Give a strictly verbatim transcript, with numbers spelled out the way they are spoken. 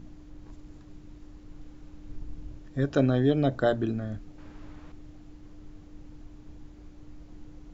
это наверно кабельное